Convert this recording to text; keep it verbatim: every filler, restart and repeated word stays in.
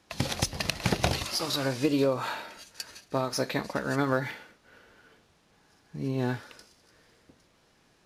some sort of video box. I can't quite remember the uh,